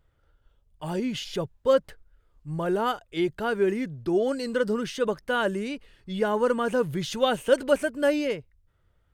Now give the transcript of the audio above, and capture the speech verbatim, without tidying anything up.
आईशपथ! मला एका वेळी दोन इंद्रधनुष्य बघता आली यावर माझा विश्वासच बसत नाहीये!